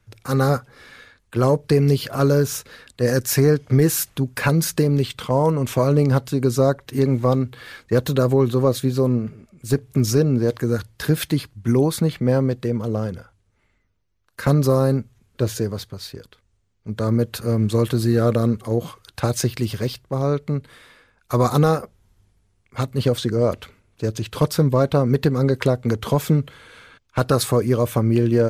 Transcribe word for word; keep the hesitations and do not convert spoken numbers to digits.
Anna, glaub dem nicht alles, der erzählt Mist, du kannst dem nicht trauen. Und vor allen Dingen hat sie gesagt, irgendwann, sie hatte da wohl sowas wie so einen siebten Sinn. Sie hat gesagt, triff dich bloß nicht mehr mit dem alleine. Kann sein, dass dir was passiert. Und damit ähm, sollte sie ja dann auch tatsächlich Recht behalten. Aber Anna hat nicht auf sie gehört. Sie hat sich trotzdem weiter mit dem Angeklagten getroffen, hat das vor ihrer Familie